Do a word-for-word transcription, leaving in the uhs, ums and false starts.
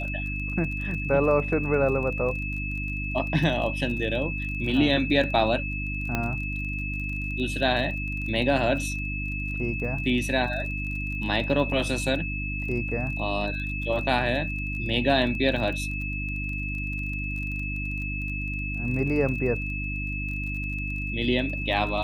डालो ऑप्शन पे डालो, बताओ। ऑप्शन दे रहा हूँ, मिली एम्पियर पावर, हाँ, दूसरा है मेगा हर्ट्ज, ठीक है, तीसरा है माइक्रो प्रोसेसर, ठीक है, और चौथा है mega ampere hertz. Milli ampere. मिली एम क्या बात